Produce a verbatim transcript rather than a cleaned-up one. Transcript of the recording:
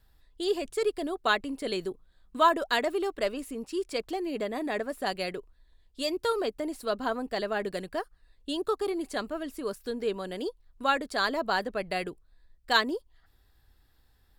ఈ హెచ్చరికను పాటించలేదు, వాడు అడవిలో ప్రవేశించి చెట్లనీడన నడవసాగాడు. ఎంతో మెత్తని స్వభావం కలవాడు గనుక ఇంకొకరిని చంపవలసి వస్తుందేమోనని వాడు చాలా బాధపడ్డాడు. కాని